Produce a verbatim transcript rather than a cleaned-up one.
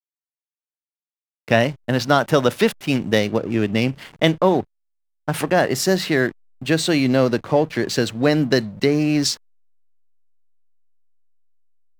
Okay? And it's not till the fifteenth day what you would name. And, oh, I forgot. It says here, just so you know the culture, it says when the days